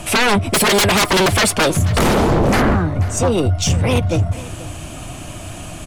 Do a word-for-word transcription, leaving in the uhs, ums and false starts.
Failing is what never happened in the first place. Oh, dude, tripping.